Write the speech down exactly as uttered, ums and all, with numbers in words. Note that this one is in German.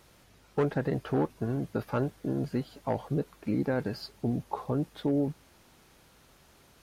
Unter den Toten befanden sich auch Mitglieder des Umkhonto